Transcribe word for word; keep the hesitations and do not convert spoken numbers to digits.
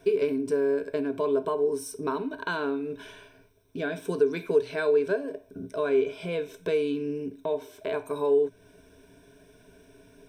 and a, and a bottle of bubbles mum. Um, you know, for the record, however, I have been off alcohol